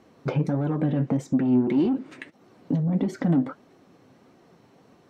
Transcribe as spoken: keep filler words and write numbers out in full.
take a little bit of this beauty, and we're just going to